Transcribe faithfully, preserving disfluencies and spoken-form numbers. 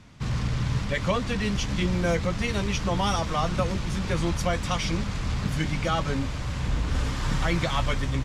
Der konnte den, den Container nicht normal abladen. Da unten sind ja so zwei Taschen für die Gabeln eingearbeitet.